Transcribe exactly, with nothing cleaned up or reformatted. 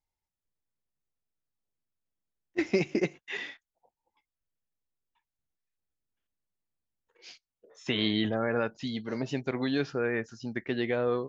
Sí, la verdad, sí, pero me siento orgulloso de eso. Siento que he llegado